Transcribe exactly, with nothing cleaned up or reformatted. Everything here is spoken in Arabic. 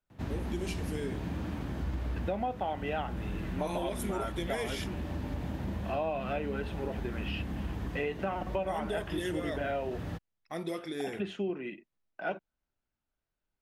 دمشق فين؟ ده مطعم يعني مطعم اه اسمه روح دمشق. اه ايوه اسمه روح دمشق. إيه ده عباره عن عنده اكل ايه سوري بقى؟ بقى و... عنده اكل اكل ايه؟ سوري.